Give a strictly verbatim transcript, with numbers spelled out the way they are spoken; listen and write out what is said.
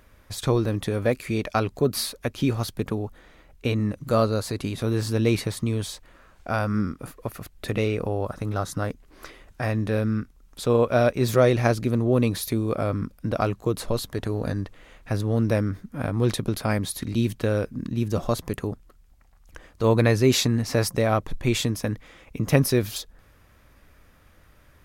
told them to evacuate Al-Quds, a key hospital in Gaza City. So this is the latest news um, of, of today, or I think last night. And um, so uh, Israel has given warnings to um, the Al-Quds hospital and has warned them uh, multiple times to leave the leave the hospital. The organization says there are patients and intensives